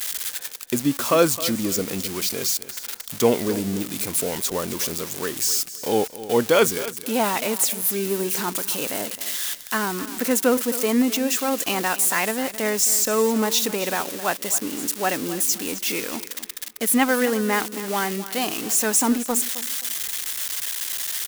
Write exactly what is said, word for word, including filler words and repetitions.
is because Judaism and Jewishness don't really neatly conform to our notions of race. Or, or does it? Yeah, it's really complicated. Um, because both within the Jewish world and outside of it, there's so much debate about what this means, what it means to be a Jew. It's never really meant one thing. So some people...